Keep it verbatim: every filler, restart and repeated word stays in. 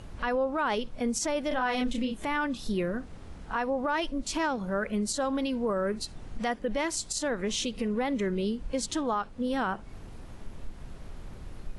I will write and say that I am to be found here. I will write and tell her in so many words that the best service she can render me is to lock me up.